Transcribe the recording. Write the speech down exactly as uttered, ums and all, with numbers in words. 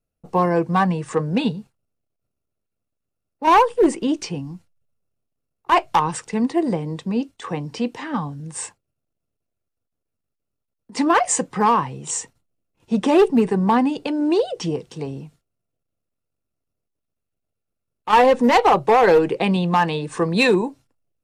borrowed money from me. While he was eating, I asked him to lend me twenty pounds. To my surprise, he gave me the money immediately. I have never borrowed any money from you,